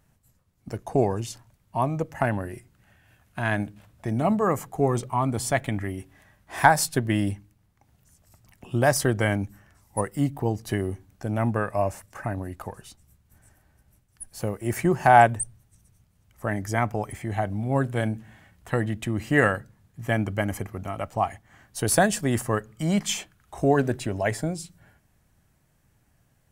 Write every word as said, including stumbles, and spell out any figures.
the cores on the primary, and the number of cores on the secondary has to be lesser than or equal to the number of primary cores. So if you had, for an example, if you had more than thirty-two here, then the benefit would not apply. So essentially, for each core that you license,